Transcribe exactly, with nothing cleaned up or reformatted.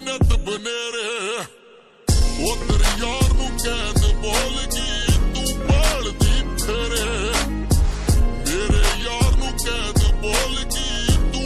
ਨਤ ਬਨੇਰੇ ਉਹ ਤੇਰੇ ਯਾਰ ਨੂੰ ਕਹਿਣ ਬੋਲ ਗਈ ਤੂੰ ਬਾਲਦੀ ਫੇਰੇ ਮੇਰੇ ਯਾਰ ਨੂੰ ਕਹਿਣ ਬੋਲ ਗਈ